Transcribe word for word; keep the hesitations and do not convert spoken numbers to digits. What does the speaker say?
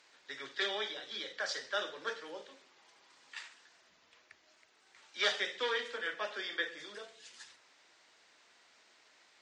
de que usted hoy allí está sentado con nuestro voto y aceptó esto en el pacto de investidura,